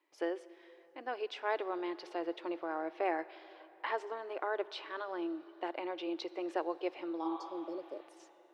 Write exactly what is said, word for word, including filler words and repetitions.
and though he tried to romanticize a twenty-four hour affair, has learned the art of channeling that energy into things that will give him long-term benefits.